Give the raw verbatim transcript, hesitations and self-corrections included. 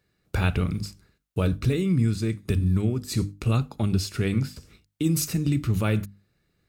Patterns. While playing music, the notes you pluck on the strings instantly provide